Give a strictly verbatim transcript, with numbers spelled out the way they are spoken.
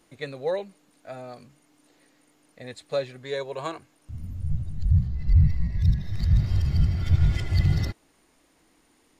in the world, um, and it's a pleasure to be able to hunt them.